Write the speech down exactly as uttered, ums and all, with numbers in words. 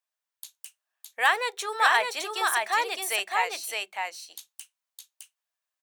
Ranar Juma'a jirgin su Khalid zai tashi.